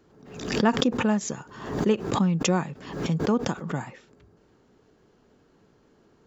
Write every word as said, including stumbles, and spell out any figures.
Lucky Plaza, Lake Point Drive, and Toh Tuck Drive.